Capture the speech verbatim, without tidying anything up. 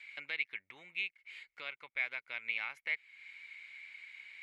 अंदर एक डूंगी कर को पैदा करने आस्तै